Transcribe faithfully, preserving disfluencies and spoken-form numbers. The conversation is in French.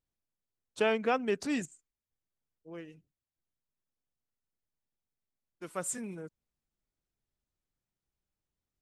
Tu as une grande maîtrise. Oui. Te fascine.